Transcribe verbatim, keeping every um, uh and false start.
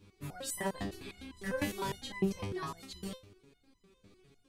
four seven. Current monitoring technology.